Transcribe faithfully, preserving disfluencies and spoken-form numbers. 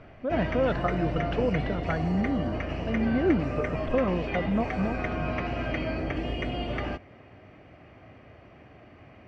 Well, I heard how you had torn it up. I knew. I knew that the pearls had not knocked you.